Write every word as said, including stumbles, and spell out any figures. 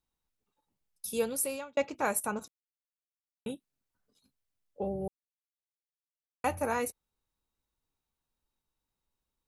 Que eu não sei onde é que tá, se tá no filme ou atrás.